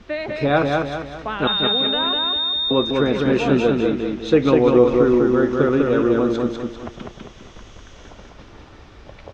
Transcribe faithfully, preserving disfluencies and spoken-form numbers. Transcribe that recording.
cast of the transmission, and the signal will go through very clearly. Everyone's